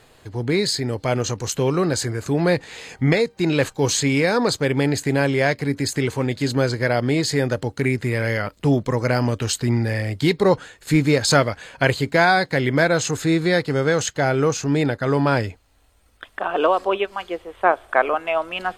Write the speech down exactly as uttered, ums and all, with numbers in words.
Εκπομπής είναι ο Πάνος Αποστόλου. Να συνδεθούμε με την Λευκοσία. Μας περιμένει στην άλλη άκρη της τηλεφωνικής μας γραμμής η ανταποκρίτρια του προγράμματος στην Κύπρο, Φίβια Σάβα. Αρχικά, καλημέρα σου Φίβια και βεβαίως καλό σου μήνα, καλό Μάη. Καλό απόγευμα και σε εσάς. Καλό νέο μήνα